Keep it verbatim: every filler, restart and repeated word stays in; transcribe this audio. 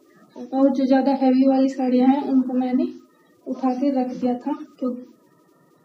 और जो ज़्यादा हैवी वाली साड़ियाँ हैं उनको मैंने उठा के रख दिया था, क्योंकि